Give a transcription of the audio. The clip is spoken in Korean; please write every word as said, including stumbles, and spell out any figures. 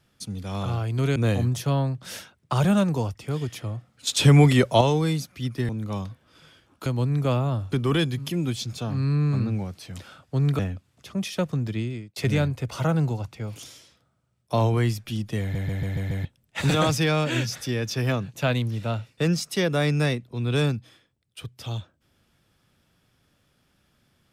아, 이 노래 네. 엄청 아련한 것 같아요, 그렇죠? 제목이 Always Be There 뭔가 그 뭔가 그 노래 느낌도 진짜 음, 맞는 것 같아요. 뭔가 네. 청취자분들이 제리한테 네. 바라는 것 같아요. Always Be There. 안녕하세요, 엔시티의 재현 잔입니다. 엔시티의 나잇나잇 오늘은 좋다.